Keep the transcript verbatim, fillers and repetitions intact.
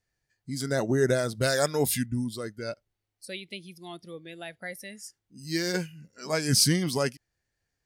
He's in that weird ass bag. I know a few dudes like that. So you think he's going through a midlife crisis? Yeah, like it seems like